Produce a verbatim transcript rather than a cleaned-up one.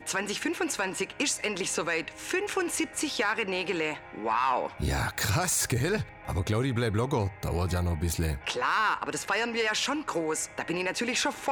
zwanzig fünfundzwanzig ist endlich soweit. fünfundsiebzig Jahre Nägele. Wow. Ja, krass, gell? Aber Claudi, bleib locker. Dauert ja noch ein bisschen. Klar, aber das feiern wir ja schon groß. Da bin ich natürlich schon voll